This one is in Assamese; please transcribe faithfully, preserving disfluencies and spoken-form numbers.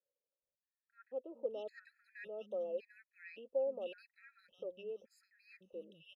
সেইটো সোণৰ পৰাই দীপৰ মনত ছবিয়ে